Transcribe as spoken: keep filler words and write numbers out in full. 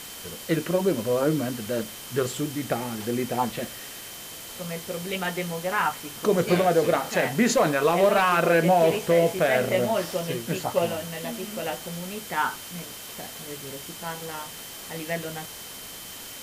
E il problema probabilmente de, del sud Italia, dell'Italia, cioè, come il problema demografico. Come il problema demografico, cioè, cioè bisogna lavorare molto si per... Si sente molto nel sì, piccolo, esatto. nella piccola comunità, nel, cioè, voglio dire, si parla a livello nazionale.